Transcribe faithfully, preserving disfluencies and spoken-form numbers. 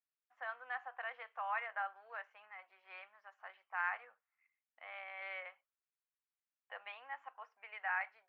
Pensando nessa trajetória da Lua, assim, né, de Gêmeos a Sagitário, é, também nessa possibilidade